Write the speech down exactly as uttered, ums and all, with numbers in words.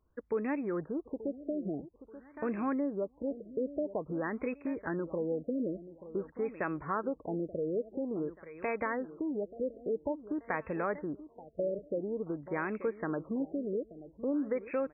पुनर्योजी चिकित्सक हैं। उन्होंने यकृत ऊतक अभियांत्रिकी अनुप्रयोगों में इसके संभावित अनुप्रयोग के लिए पैदाइशी यकृत ऊतक की पैथोलॉजी और शरीर विज्ञान को समझने के लिए इन विट्रो